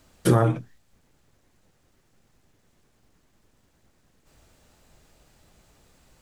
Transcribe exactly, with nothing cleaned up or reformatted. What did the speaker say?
معلم.